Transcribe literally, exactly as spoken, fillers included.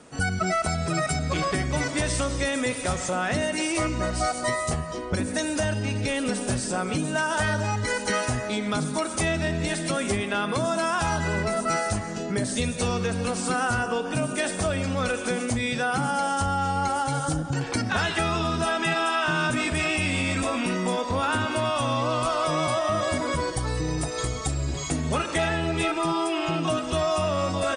Y te confieso que me causa heridas pretenderte y que no estés a mi lado, y más porque de ti estoy enamorado. Me siento destrozado, creo que estoy muerto en vida. Ayúdame a vivir un poco, amor, porque en mi mundo todo